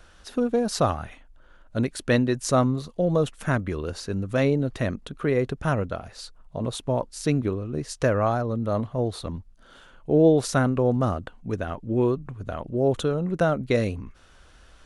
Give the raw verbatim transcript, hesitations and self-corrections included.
For Versailles, and expended sums almost fabulous in the vain attempt to create a paradise on a spot singularly sterile and unwholesome, all sand or mud, without wood, without water, and without game.